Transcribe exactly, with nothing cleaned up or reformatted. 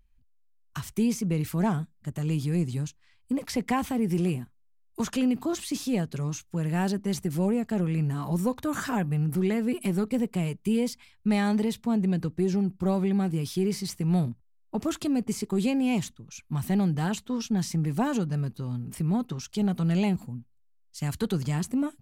Αυτή η συμπεριφορά, καταλήγει ο ίδιος, είναι ξεκάθαρη δειλία. Ως κλινικός ψυχίατρος που εργάζεται στη Βόρεια Καρολίνα, ο δόκτωρ Χάρμπιν δουλεύει εδώ και δεκαετίες με άνδρες που αντιμετωπίζουν πρόβλημα διαχείρισης θυμού, όπως και με τις οικογένειές τους, μαθαίνοντάς τους να συμβιβάζονται με τον θυμό τους και να τον ελέγχουν. Σε αυτό το διάστημα